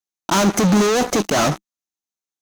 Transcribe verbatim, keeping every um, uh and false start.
antibiotika